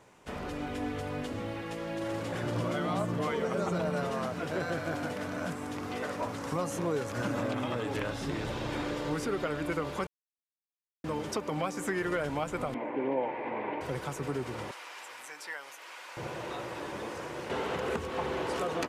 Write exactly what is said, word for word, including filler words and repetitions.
これはすごいですね。後ろから見ててもこっちのちょっと回しすぎるぐらい回してたんですけど、やっぱり加速力が全然違います。